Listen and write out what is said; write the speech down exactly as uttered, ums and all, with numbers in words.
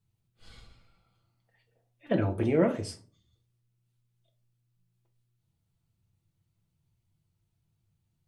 And open your eyes.